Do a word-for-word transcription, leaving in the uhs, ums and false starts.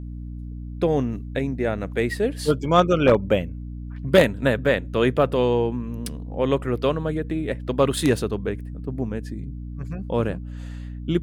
των Indiana Pacers. Προτιμά τον λέω Ben. Ben, ναι, Ben. Το είπα το ολόκληρο το όνομα γιατί ε, τον παρουσίασα τον παίκτη. Να το πούμε έτσι. Mm-hmm. Ωραία.